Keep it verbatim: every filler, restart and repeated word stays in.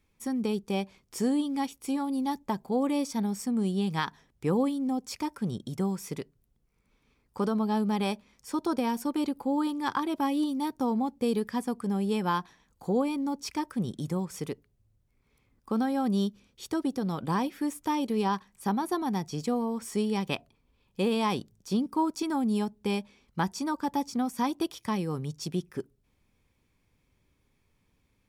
住んでいて通院が必要になった高齢者の住む家が病院の近くに移動する。子供が生まれ、外で遊べる公園があればいいなと思っている家族の家は公園の近くに移動する。このように人々のライフスタイルや様々な事情を吸い上げ、エーアイ 人工知能によって街の形の最適解を導く。